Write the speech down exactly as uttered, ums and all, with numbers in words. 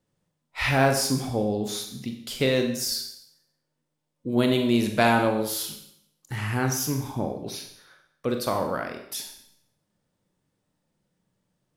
has some holes. The kids winning these battles has some holes, but it's all right.